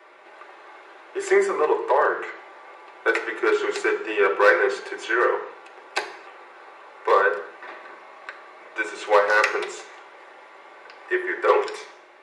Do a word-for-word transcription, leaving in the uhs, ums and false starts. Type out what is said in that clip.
It seems a little dark. That's because we set the uh, brightness to zero. But this is what happens if you don't.